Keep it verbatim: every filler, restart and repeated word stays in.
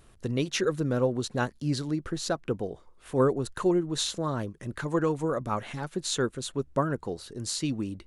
The nature of the metal was not easily perceptible, for it was coated with slime and covered over about half its surface with barnacles and seaweed.